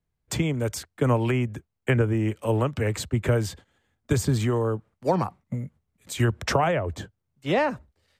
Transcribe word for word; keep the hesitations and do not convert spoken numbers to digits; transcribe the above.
team that's going to lead into the Olympics because this is your warm-up. It's your tryout. Yeah.